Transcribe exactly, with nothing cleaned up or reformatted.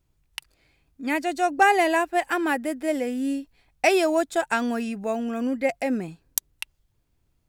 Nyadzɔdzɔgbalẽ la ƒe amadede le ɣi eye wotsɔ aŋɔ yibɔ ŋlɔ nu ɖe eme.